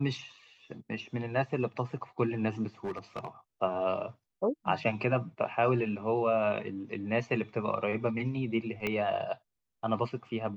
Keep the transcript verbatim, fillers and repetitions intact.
مش مش من الناس اللي بتثق في كل الناس بسهولة الصراحة، فعشان كده بحاول اللي هو ال- الناس اللي بتبقى قريبة مني دي اللي هي أنا بثق فيها